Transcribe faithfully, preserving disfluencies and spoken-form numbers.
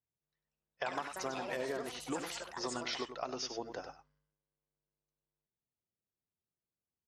Er macht seinem Ärger nicht Luft, sondern schluckt alles runter.